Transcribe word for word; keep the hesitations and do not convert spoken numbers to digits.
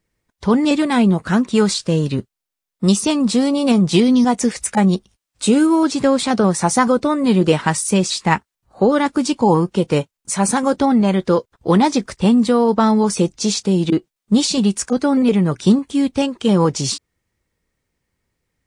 トンネル内の換気をしている。にせんじゅうにねんじゅうにがつふつかに中央自動車道笹子トンネルで発生した崩落事故を受けて笹子トンネルと同じく天井板を設置している西律子トンネルの緊急点検を実施。